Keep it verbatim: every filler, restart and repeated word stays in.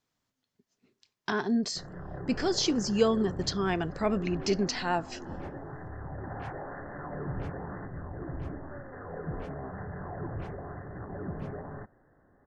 And because she was young at the time and probably didn't have